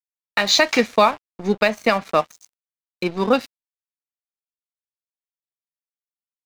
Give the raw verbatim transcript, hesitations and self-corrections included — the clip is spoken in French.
À chaque fois, vous passez en force et vous refusez